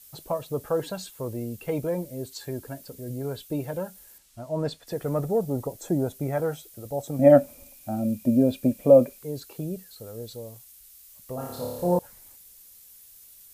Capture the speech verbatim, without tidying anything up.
As part of the process for the cabling is to connect up your U S B header. Now, on this particular motherboard, we've got two U S B headers at the bottom here, and the U S B plug is keyed, so there is a, a blank slot port.